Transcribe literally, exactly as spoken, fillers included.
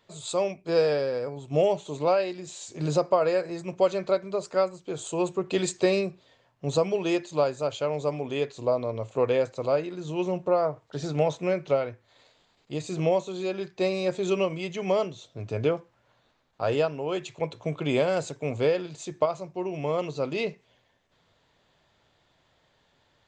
São é, os monstros lá, eles, eles aparecem, eles não podem entrar dentro das casas das pessoas porque eles têm uns amuletos lá. Eles acharam uns amuletos lá na, na floresta lá e eles usam para esses monstros não entrarem. E esses monstros ele tem a fisionomia de humanos, entendeu? Aí à noite, com, com criança, com velho, eles se passam por humanos ali.